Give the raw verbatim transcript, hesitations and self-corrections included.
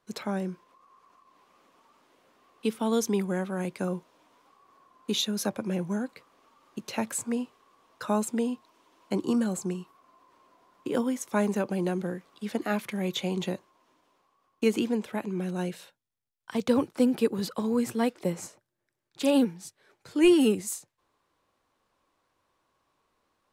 the time. He follows me wherever I go. He shows up at my work. He texts me, calls me, and emails me. He always finds out my number, even after I change it. He has even threatened my life. I don't think it was always like this. James, please.